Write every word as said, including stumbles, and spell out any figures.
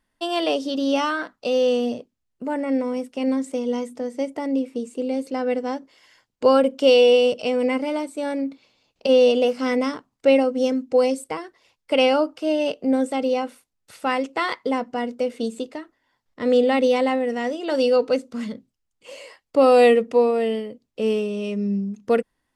Elegiría, eh, bueno, no, es que no sé, las dos están difíciles, la verdad, porque en una relación eh, lejana, pero bien puesta, creo que nos haría f- falta la parte física. A mí lo haría, la verdad, y lo digo pues por, por, por, em,